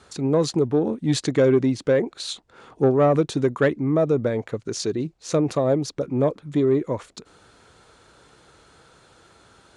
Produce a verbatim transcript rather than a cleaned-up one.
So Nosnibor used to go to these banks, or rather to the great mother bank of the city, sometimes but not very often.